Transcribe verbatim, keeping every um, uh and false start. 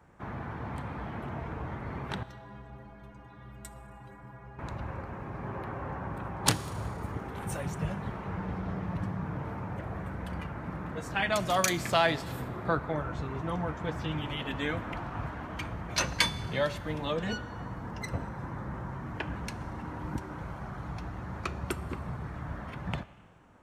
Size dead. This tie down's already sized per corner, so there's no more twisting you need to do. They are spring loaded.